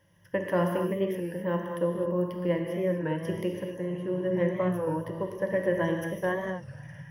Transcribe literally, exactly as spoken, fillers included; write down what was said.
इसका ट्राउजिंग भी देख सकते हैं आप, जो बहुत ही प्यारी सी और मैचिंग देख सकते हैं। शूज़ एंड हैंड पास बहुत ही खूबसूरत डिज़ाइन के साथ।